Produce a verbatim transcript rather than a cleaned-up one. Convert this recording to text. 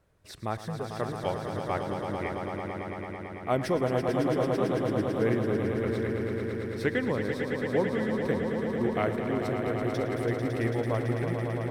Smashing the shuttlecock in the back of the game. I'm sure when I tell you the answer, it will be very, very interesting. Second one is, what do you think do attitudes and temperature affect the game of party?